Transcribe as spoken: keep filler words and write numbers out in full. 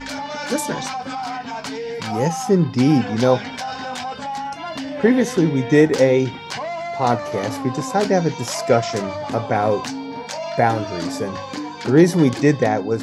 listeners. Yes, indeed. You know, previously we did a podcast. We decided to have a discussion about boundaries. And the reason we did that was